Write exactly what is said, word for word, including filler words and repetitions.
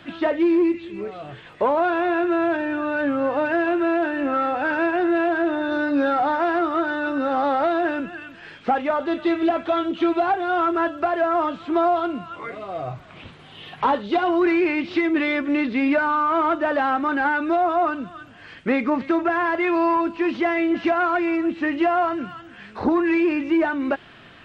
شدید فریاد تفلکان چو برآمد بر آسمان از جوری شمر ابن زیاد الامان امان میگفت و بعد او چو شهنشاه این سجان خون ریزیم